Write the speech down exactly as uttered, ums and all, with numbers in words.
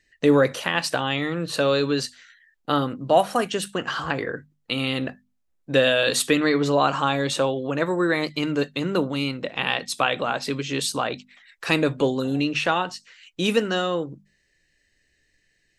They were a cast iron, so it was um, ball flight just went higher, and the spin rate was a lot higher. So whenever we ran in the in the wind at Spyglass, it was just like kind of ballooning shots, even though